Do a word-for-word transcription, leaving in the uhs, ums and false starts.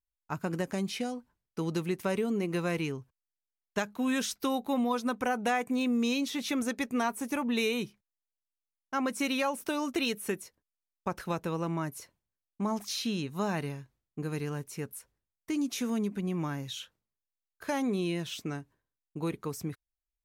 А когда кончал, то удовлетворенный говорил: «Такую штуку можно продать не меньше, чем за пятнадцать рублей». «А материал стоил тридцать», — подхватывала мать. «Молчи, Варя», — говорил отец, — «ты ничего не понимаешь». «Конечно», — горько усмехнулся.